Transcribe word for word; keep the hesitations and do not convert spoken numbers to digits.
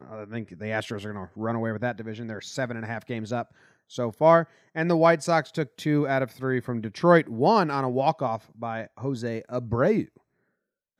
I think the Astros are going to run away with that division. They're seven and a half games up so far. And the White Sox took two out of three from Detroit, one on a walk-off by Jose Abreu.